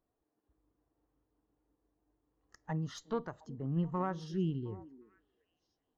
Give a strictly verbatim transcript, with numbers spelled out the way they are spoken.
Они что-то в тебя не вложили.